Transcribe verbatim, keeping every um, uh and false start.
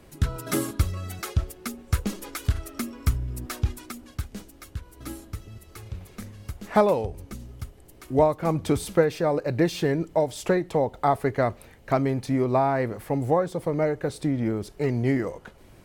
Hello, welcome to special edition of Straight Talk Africa, coming to you live from Voice of America studios in New York.